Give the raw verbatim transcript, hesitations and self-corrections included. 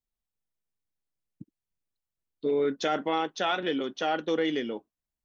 तो चार पाँच चार ले लो, चार तोरई ले लो।